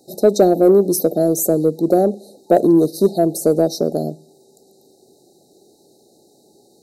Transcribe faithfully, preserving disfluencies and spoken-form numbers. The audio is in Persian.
تا جوانی بیست و پنج ساله بودم با این یکی همصدا شدم.